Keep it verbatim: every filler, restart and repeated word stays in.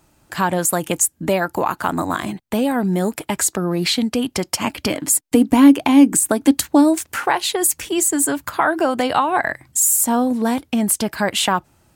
like it's their guac on the line. They are milk expiration date detectives. They bag eggs like the twelve precious pieces of cargo they are. So let Instacart shop